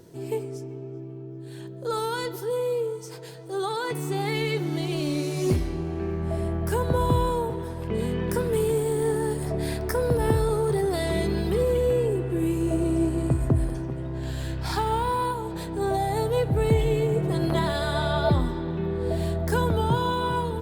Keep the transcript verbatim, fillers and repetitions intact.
Please, Lord, please, Lord, save me. Come on, come here, come out and let me breathe. Oh, let me breathe now. Come on.